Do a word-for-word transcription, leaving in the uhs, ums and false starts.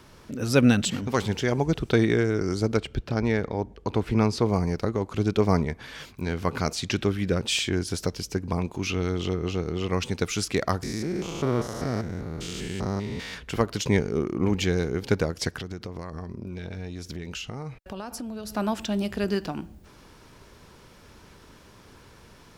zewnętrznym. No właśnie, czy ja mogę tutaj zadać pytanie o, o to finansowanie, tak? O kredytowanie wakacji? Czy to widać ze statystyk banku, że, że, że, że rośnie te wszystkie akcje? Czy faktycznie ludzie, wtedy akcja kredytowa jest większa? Polacy mówią stanowczo nie kredytom.